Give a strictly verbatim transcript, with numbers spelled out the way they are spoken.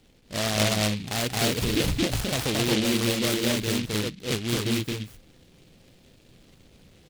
Um, I actually, that's a weird one, but I think it's a weird weekend.